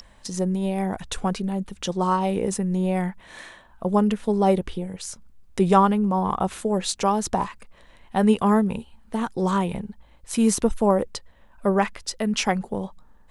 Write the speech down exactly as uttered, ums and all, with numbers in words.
is in the air, a twenty-ninth of July is in the air. A wonderful light appears. The yawning maw of force draws back, and the army, that lion, sees before it, erect and tranquil,